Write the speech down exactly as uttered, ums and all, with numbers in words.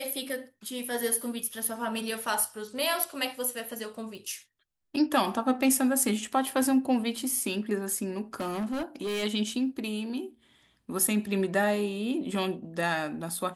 fica de fazer os convites para sua família e eu faço para os meus? Como é que você vai fazer o convite? Então, tava pensando assim, a gente pode fazer um convite simples assim no Canva e aí a gente imprime, você imprime daí, de onde- da, da sua